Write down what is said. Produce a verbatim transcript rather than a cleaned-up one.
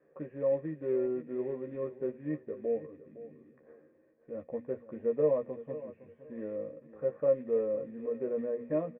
que j'ai envie de, de revenir aux États-Unis. Bon, c'est un contexte que j'adore. Attention, je, je suis euh, très fan de, du modèle américain.